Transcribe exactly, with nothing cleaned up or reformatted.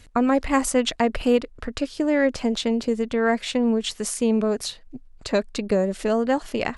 On my passage, I paid particular attention to the direction which the steamboats took to go to Philadelphia.